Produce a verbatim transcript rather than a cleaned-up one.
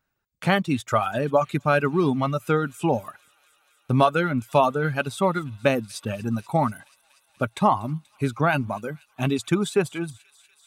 Canty's tribe occupied a room on the third floor. The mother and father had a sort of bedstead in the corner, but Tom, his grandmother, and his two sisters